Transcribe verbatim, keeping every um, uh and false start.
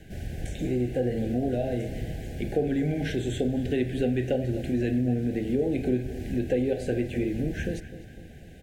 tous les états d'animaux là, et, et comme les mouches se sont montrées les plus embêtantes de tous les animaux, même des lions, et que le, le tailleur savait tuer les mouches,